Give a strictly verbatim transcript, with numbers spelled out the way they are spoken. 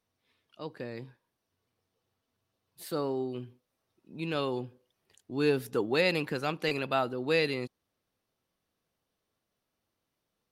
Okay. So, you know, with the wedding, because I'm thinking about the wedding.